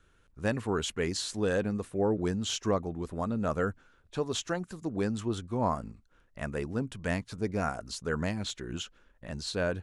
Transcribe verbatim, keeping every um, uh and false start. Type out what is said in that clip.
Then for a space Sled and the four winds struggled with one another, till the strength of the winds was gone, and they limped back to the gods, their masters, and said,